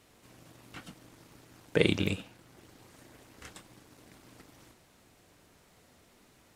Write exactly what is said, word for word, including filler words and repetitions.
Bailey.